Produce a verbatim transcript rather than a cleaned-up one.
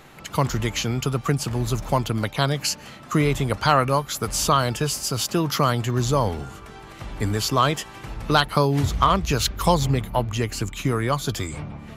contradiction to the principles of quantum mechanics, creating a paradox that scientists are still trying to resolve. In this light, black holes aren't just cosmic objects of curiosity.